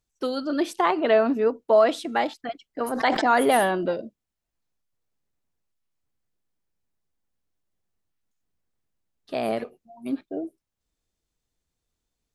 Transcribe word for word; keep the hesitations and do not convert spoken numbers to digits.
Tudo no Instagram, viu? Poste bastante, porque eu vou estar aqui olhando. Quero muito.